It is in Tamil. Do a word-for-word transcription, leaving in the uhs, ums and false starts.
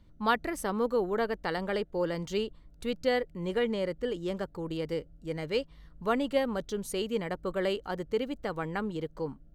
மற்ற சமூக ஊடகத் தளங்களைப் போலன்றி, ட்விட்டர் நிகழ்நேரத்தில் இயங்கக்கூடியது, எனவே வணிக மற்றும் செய்தி நடப்புகளை அது தெரிவித்த வண்ணம் இருக்கும்.